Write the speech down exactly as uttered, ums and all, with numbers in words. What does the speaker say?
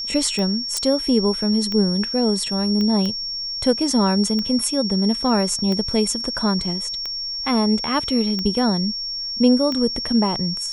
Tristram, still feeble from his wound, rose during the night, took his arms and concealed them in a forest near the place of the contest, and, after it had begun, mingled with the combatants.